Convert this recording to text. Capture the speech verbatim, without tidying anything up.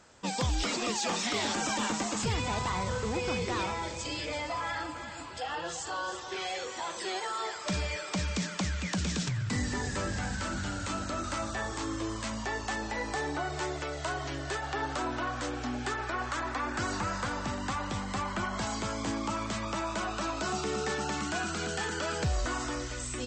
下载版无广告。